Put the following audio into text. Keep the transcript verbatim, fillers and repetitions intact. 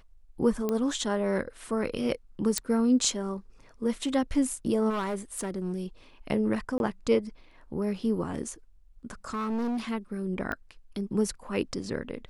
with a little shudder, for it was growing chill, lifted up his yellow eyes suddenly, and recollected where he was. The common had grown dark, and was quite deserted.